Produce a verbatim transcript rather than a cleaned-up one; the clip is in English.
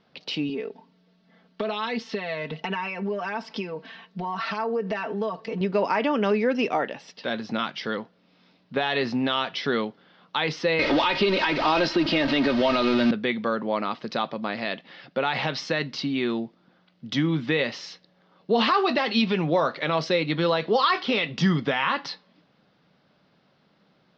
to you. But I said... And I will ask you, well, how would that look? And you go, I don't know, you're the artist. That is not true. That is not true. I say, well, I can't, I honestly can't think of one other than the Big Bird one off the top of my head. But I have said to you, do this. Well, how would that even work? And I'll say, you'll be like, well, I can't do that.